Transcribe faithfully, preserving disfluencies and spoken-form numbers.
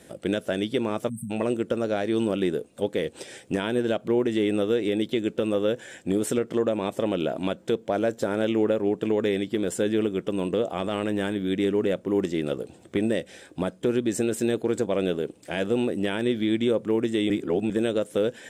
പിന്നെ തനിക്ക് മാത്രം ശമ്പളം കിട്ടുന്ന കാര്യമൊന്നുമല്ല ഇത്. ഓക്കെ, ഞാനിതിൽ അപ്ലോഡ് ചെയ്യുന്നത് എനിക്ക് കിട്ടുന്നത് ന്യൂസ് ലെറ്ററിലൂടെ മാത്രമല്ല, മറ്റ് പല ചാനലിലൂടെ റൂട്ടിലൂടെ എനിക്ക് മെസ്സേജുകൾ കിട്ടുന്നുണ്ട്. അതാണ് ഞാൻ വീഡിയോയിലൂടെ അപ്ലോഡ് ചെയ്യുന്നത്. പിന്നെ മറ്റൊരു ബിസിനസ്സിനെ കുറിച്ച് പറഞ്ഞത്, അതും ഞാൻ ഈ വീഡിയോ അപ്ലോഡ് ചെയ്യും ഇതിനകത്ത്